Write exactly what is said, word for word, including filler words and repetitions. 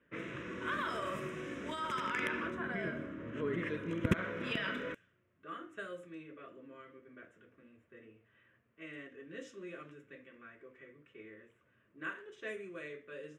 Oh, well, are y'all gonna try to... Oh, he just moved out? Yeah. Dawn tells me about Lamar moving back to the Queen City. And initially, I'm just thinking like, okay, who cares? Not in a shady way, but it's